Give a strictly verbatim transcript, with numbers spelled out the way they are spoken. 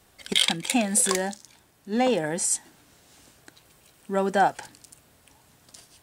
It contains layers rolled up.